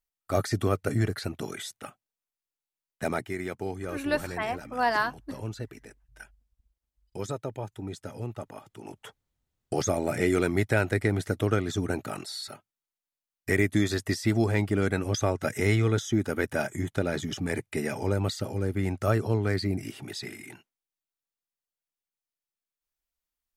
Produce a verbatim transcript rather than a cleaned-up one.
kaksituhattayhdeksäntoista. Tämä kirja pohjausuu hänen elämäänsä, voilà. Mutta on sepitettä. Osa tapahtumista on tapahtunut. Osalla ei ole mitään tekemistä todellisuuden kanssa. Erityisesti sivuhenkilöiden osalta ei ole syytä vetää yhtäläisyysmerkkejä olemassa oleviin tai olleisiin ihmisiin.